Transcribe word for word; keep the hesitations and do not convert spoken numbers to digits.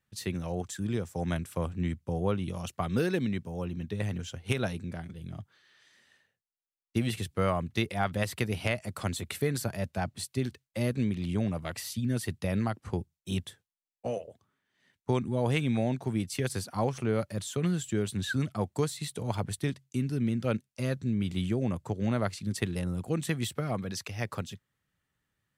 Tinget og tidligere formand for Nye Borgerlige, og også bare medlem af Nye Borgerlige, men det er han jo så heller ikke engang længere. Det vi skal spørge om, det er, hvad skal det have af konsekvenser, at der er bestilt atten millioner vacciner til Danmark på et år? På en uafhængig morgen kunne vi i tirsdags afsløre, at Sundhedsstyrelsen siden august sidste år har bestilt intet mindre end atten millioner coronavacciner til landet. Og grunden til, at vi spørger om, hvad det skal have konsekvenser,